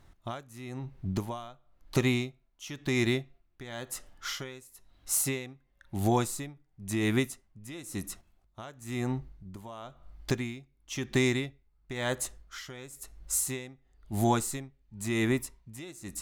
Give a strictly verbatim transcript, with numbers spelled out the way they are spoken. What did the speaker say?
один, два, три, четыре, пять, шесть, семь, восемь, девять, десять. один, два, три, четыре, пять, шесть, семь, восемь, девять, десять.